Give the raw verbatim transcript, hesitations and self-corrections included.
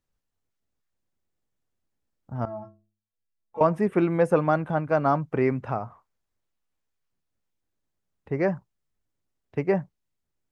हाँ। कौन सी फिल्म में सलमान खान का नाम प्रेम था? ठीक है। ठीक है।